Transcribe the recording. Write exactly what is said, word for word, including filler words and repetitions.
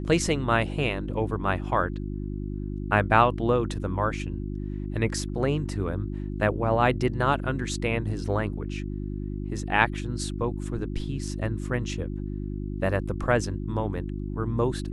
Placing my hand over my heart, I bowed low to the Martian and explained to him that while I did not understand his language, his actions spoke for the peace and friendship that at the present moment were most